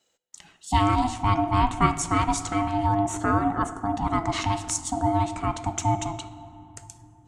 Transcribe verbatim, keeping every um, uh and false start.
Jährlich werden weltweit zwei bis drei Millionen Frauen aufgrund ihrer Geschlechtszugehörigkeit getötet.